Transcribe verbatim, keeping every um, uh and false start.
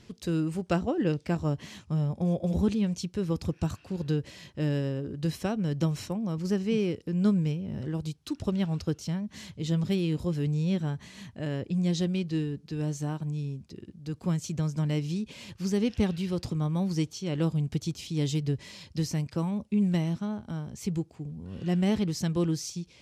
toutes vos paroles, car euh, on, on relit un petit peu votre parcours de, euh, de femme, d'enfant. Vous avez nommé euh, lors du tout premier entretien, et j'aimerais y revenir, euh, il n'y a jamais de, de hasard ni de, de coïncidence dans la vie. Vous avez perdu votre maman, vous étiez alors une petite fille âgée de, de cinq ans. Une mère, euh, c'est beaucoup. La mère est le symbole aussi